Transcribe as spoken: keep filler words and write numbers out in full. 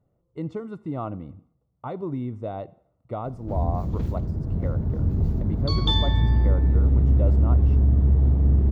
In terms of theonomy, I believe that God's law reflects his character. And because it reflects his character, which does not change,